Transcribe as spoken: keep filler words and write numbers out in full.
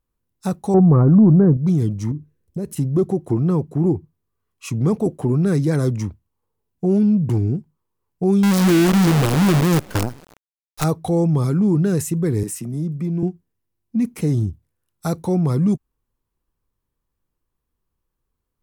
Akọ màlúù náà gbìyànjú láti gbé kòkòrò náà kúrò, ṣùgbọ́n kòkòrò náà yára jù. Ó ń dùn ún, ó ń yí orí màlúù náà ká. Akọ màlúù náà sì bẹ̀rẹ̀ sí ní bínú. Níkẹyìn, akọ màlúù